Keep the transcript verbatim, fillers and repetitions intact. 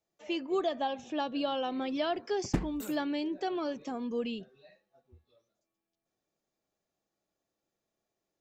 La figura del flabiol a Mallorca es complementa amb el tamborí.